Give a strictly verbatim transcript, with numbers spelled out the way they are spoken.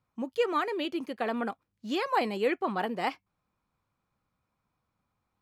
முக்கியமான மீட்டிங்க்கு கெளம்பணும். ஏம்மா என்ன எழுப்ப மறந்த?